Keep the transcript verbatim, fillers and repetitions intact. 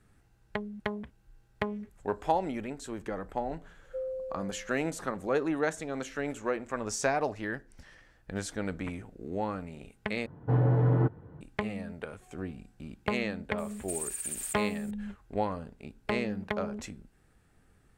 We're palm muting, so we've got our palm on the strings, kind of lightly resting on the strings right in front of the saddle here. And it's going to be one E and E and a three E and a four E and one E and a two.